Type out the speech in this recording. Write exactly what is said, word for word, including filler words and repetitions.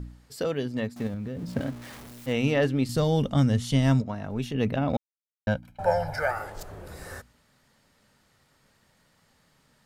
Soda is next to him, guys. Uh, hey, he has me sold on the ShamWow. We should have got one. Bone dry.